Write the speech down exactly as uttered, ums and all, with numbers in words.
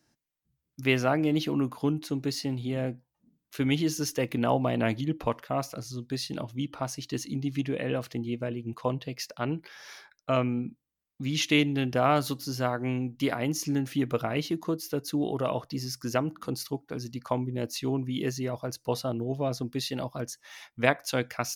wir sagen ja nicht ohne Grund so ein bisschen hier, für mich ist es der genau mein Agil-Podcast, also so ein bisschen auch, wie passe ich das individuell auf den jeweiligen Kontext an. Ähm, wie stehen denn da sozusagen die einzelnen vier Bereiche kurz dazu oder auch dieses Gesamtkonstrukt, also die Kombination, wie ihr sie auch als Bossa Nova so ein bisschen auch als Werkzeugkasten